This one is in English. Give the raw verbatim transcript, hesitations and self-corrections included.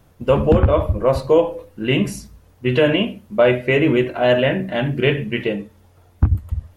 The Port of Roscoff links Brittany by ferry with Ireland and Great Britain.